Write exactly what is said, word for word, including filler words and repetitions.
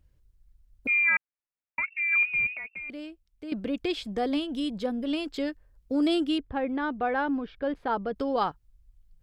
ते ब्रिटिश दलें गी जंगलें च उ'नें गी फड़ना बड़ा मुश्कल साबत होआ।